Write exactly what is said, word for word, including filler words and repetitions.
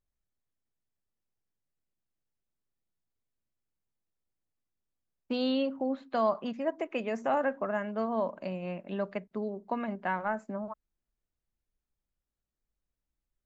Sí, justo. Y fíjate que yo estaba recordando eh, lo que tú comentabas, ¿no?